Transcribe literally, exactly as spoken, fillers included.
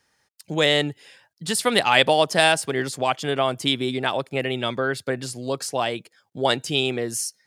when just from the eyeball test, when you're just watching it on T V, you're not looking at any numbers, but it just looks like one team is